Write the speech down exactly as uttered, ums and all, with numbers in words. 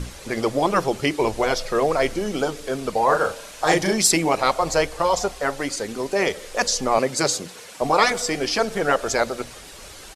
the wonderful people of West Tyrone. I do live in the border. I do see what happens. I cross it every single day. It's non-existent. And what I've seen as Sinn Féin representative